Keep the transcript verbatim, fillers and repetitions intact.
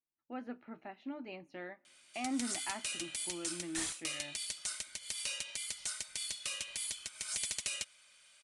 was a professional dancer and an acting school administrator.